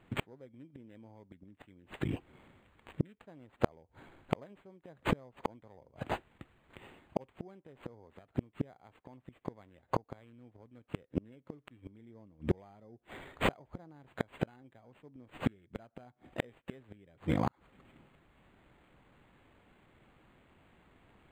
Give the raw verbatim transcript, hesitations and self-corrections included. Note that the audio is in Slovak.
Človek nikdy nemohol byť ničím istý. Nič sa nestalo, len som ťa chcel skontrolovať. Od Fuentesovho zatknutia a skonfiskovania kokainu v hodnote niekoľkých miliónov dolárov sa ochranárska stránka osobnosti jej brata ešte zvýraznila.